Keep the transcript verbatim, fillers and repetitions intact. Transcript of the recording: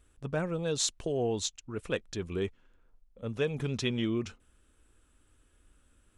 The Baroness paused reflectively, and then continued,